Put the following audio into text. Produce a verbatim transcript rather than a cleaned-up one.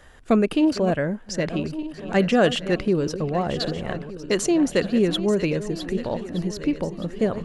From the king's letter, said he, I judged that he was a wise man. It seems that he is worthy of his people, and his people of him.